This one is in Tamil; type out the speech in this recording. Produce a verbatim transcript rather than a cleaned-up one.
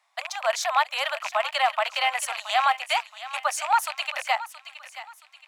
அஞ்சு வருஷமா தேர்வுக்கு படிக்கிறேன் படிக்கிறேன்னு சொல்லி ஏமாத்திட்டு இப்ப சும்மா சுத்திக்கிட்டு இருக்க.